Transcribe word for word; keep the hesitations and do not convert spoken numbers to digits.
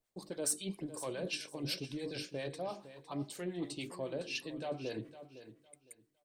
Er besuchte das Eton College und studierte später am Trinity College in Dublin.